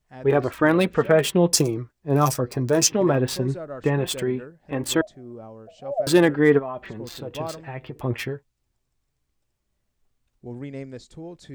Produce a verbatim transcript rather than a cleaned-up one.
We have a friendly professional team and offer conventional medicine, dentistry, and certain integrative options such as acupuncture. We'll rename this tool to